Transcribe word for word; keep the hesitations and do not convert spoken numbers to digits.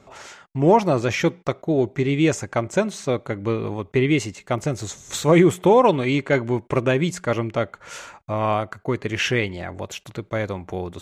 можно за счет такого перевеса консенсуса, как бы вот перевесить консенсус в свою сторону и как бы продавить, скажем так, какое-то решение. Вот что ты по этому поводу